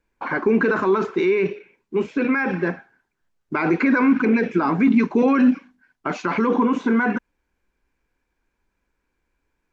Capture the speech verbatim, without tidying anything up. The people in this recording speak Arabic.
هكون كده خلصت ايه؟ نص الماده. بعد كده ممكن نطلع فيديو كول اشرح لكم نص الماده